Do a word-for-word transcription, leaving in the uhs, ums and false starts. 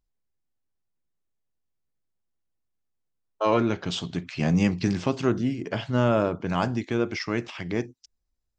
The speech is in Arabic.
أقول لك يا صديقي، يعني يمكن الفترة دي إحنا بنعدي كده بشوية حاجات